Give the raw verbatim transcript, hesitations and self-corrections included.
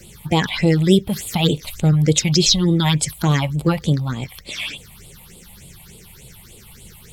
about her leap of faith from the traditional nine to five working life